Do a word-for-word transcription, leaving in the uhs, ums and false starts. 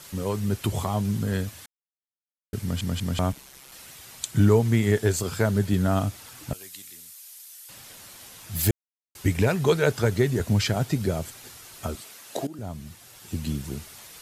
מאוד מתוחם, משמע, משמע, לא מאזרחי המדינה הרגילים. ובגלל גודל הטרגדיה, כמו שאת הגבת, אז כולם הגיבו.